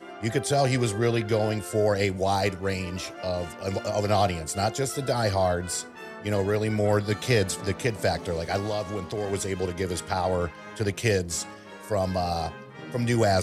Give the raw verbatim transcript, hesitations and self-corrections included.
You could tell he was really going for a wide range of, of, of an audience, not just the diehards, you know, really more the kids, the kid factor. Like, I love when Thor was able to give his power to the kids from, uh, from New Asgard.